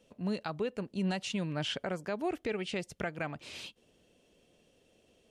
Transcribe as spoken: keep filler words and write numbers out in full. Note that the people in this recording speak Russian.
Мы об этом и начнем наш разговор в первой части программы.